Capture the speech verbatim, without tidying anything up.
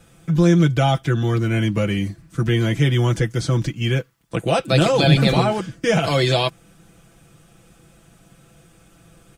I blame the doctor more than anybody for being like, hey, do you want to take this home to eat it? Like what? Like no. letting him... Would, yeah. Oh, he's off.